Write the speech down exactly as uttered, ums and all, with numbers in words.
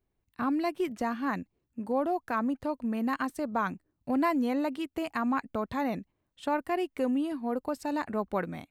ᱟᱢ ᱞᱟᱹᱜᱤᱫ ᱡᱟᱦᱟᱱ ᱜᱚᱲᱚ ᱠᱟᱹᱢᱤᱛᱷᱚᱠ ᱢᱮᱱᱟᱜ ᱟᱥᱮ ᱵᱟᱝ ᱚᱱᱟ ᱧᱮᱞ ᱞᱟᱹᱜᱤᱫ ᱛᱮ ᱟᱢᱟᱜ ᱴᱚᱴᱷᱟ ᱨᱮᱱ ᱥᱚᱨᱠᱟᱨᱤ ᱠᱟᱹᱢᱤᱭᱟᱹ ᱦᱚᱲ ᱠᱚ ᱥᱟᱞᱟᱜ ᱨᱚᱯᱚᱲ ᱢᱮ ᱾